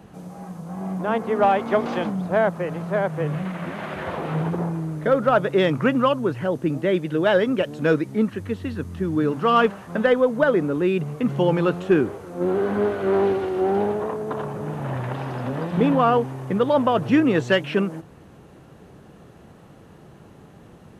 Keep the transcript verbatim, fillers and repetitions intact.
ninety right, junction, it's hairpin, it's hairpin. Co-driver Ian Grinrod was helping David Llewellyn get to know the intricacies of two-wheel drive, and they were well in the lead in Formula Two. Meanwhile, in the Lombard Junior section,